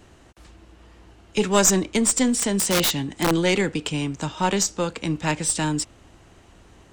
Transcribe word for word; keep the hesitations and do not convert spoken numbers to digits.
It was an instant sensation and later became the hottest book in Pakistan's